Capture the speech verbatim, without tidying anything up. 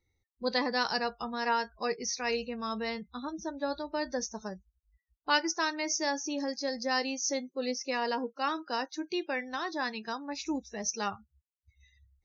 मुत्तहदा अरब अमारात और इसराइल के माबैन अहम समझौतों पर दस्तखत। पाकिस्तान में सियासी हलचल जारी, सिंध पुलिस के आला हुकाम का छुट्टी पर ना जाने का मशरूत फैसला।